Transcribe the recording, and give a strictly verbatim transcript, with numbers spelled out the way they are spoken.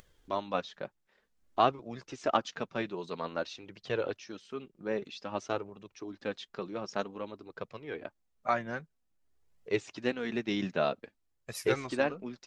Bambaşka. Abi ultisi aç kapaydı o zamanlar. Şimdi bir kere açıyorsun ve işte hasar vurdukça ulti açık kalıyor. Hasar vuramadı mı kapanıyor ya. Aynen. Eskiden öyle değildi abi. Eskiden Eskiden nasıldı? ulti